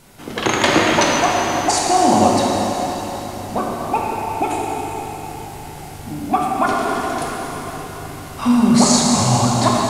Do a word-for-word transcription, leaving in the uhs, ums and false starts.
Sport. Oh, sport.